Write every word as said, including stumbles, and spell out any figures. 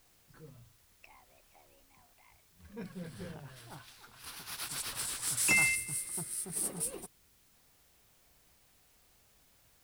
Cabeza binaural.